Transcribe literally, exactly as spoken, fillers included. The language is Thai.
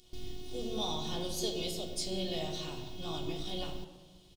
คุณหมอคะรู้สึกไม่สดชื่นเลยค่ะนอนไม่ค่อยหลับ